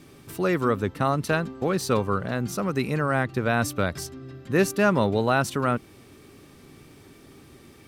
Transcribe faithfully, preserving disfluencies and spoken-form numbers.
flavor of the content, voiceover, and some of the interactive aspects. This demo will last around